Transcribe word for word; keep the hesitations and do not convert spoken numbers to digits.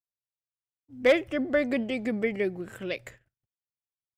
Big, big, big, big, click.